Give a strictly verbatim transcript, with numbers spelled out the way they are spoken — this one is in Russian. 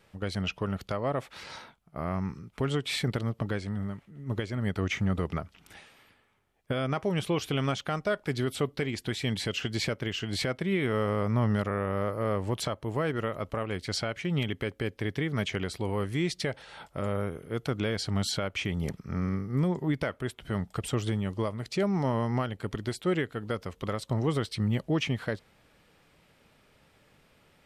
магазины школьных товаров. Пользуйтесь интернет-магазинами, магазинами, это очень удобно. Напомню слушателям наши контакты: девятьсот три сто семьдесят шестьдесят три шестьдесят три, номер WhatsApp и Viber. Отправляйте сообщение, или пять пять три три в начале слова «Вести». Это для смс-сообщений. Ну, итак, приступим к обсуждению главных тем. Маленькая предыстория. Когда-то в подростковом возрасте мне очень хотелось